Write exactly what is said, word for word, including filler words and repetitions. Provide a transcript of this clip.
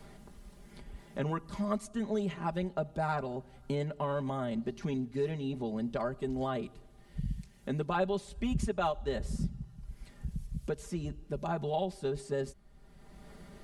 And we're constantly having a battle in our mind between good and evil and dark and light. And the Bible speaks about this. But see, the Bible also says